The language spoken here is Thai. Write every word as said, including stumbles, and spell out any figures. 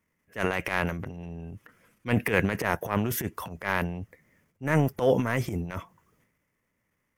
จัดรายการนะมันมันเกิดมาจากความรู้สึกของการนั่งโต๊ะม้าหินเนาะ